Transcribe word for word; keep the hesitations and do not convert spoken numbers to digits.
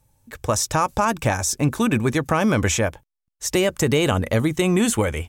plus top podcasts included with your Prime membership. Stay up to date on everything newsworthy